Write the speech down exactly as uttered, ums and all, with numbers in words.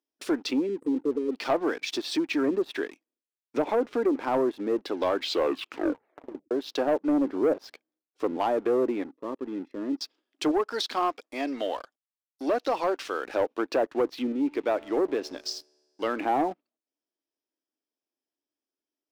Hartford team can provide coverage to suit your industry. The Hartford empowers mid to large-sized carriers to help manage risk, from liability and property insurance to workers' comp and more. Let the Hartford help protect what's unique about your business. Learn how?